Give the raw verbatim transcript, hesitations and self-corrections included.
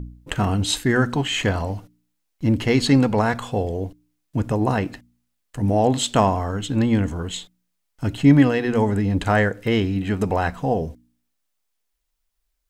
spherical shell encasing the black hole with the light from all the stars in the universe accumulated over the entire age of the black hole.